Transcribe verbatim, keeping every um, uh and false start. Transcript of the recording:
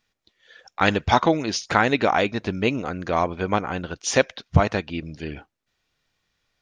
Eine Packung ist keine geeignete Mengenangabe, wenn man ein Rezept weitergeben will.